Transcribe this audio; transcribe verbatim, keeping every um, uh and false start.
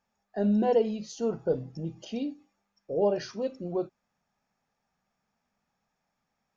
Am ara yi-tessurfem nekki ɣur-i cwiṭ n wakud.